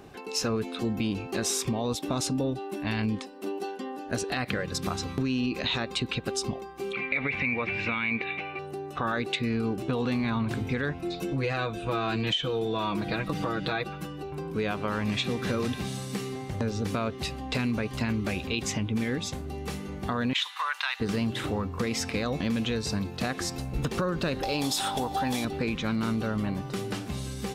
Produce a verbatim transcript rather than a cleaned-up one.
so it will be as small as possible and as accurate as possible. We had to keep it small. Everything was designed prior to building on a computer. We have uh, initial uh, mechanical prototype. We have our initial code. It's about ten by ten by eight centimeters. Our initial prototype is aimed for grayscale images and text. The prototype aims for printing a page in under a minute.